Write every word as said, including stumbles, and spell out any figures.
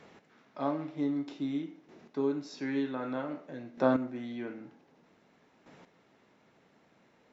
Ang Hin Kee, Tun Sri Lanang and Tan Biyun